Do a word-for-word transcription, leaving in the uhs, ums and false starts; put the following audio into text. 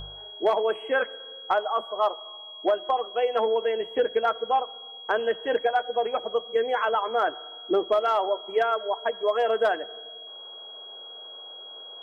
وهو الشرك الأصغر. والفرق بينه وبين الشرك الأكبر أن الشرك الأكبر يحبط جميع الأعمال من صلاة وصيام وحج وغير ذلك،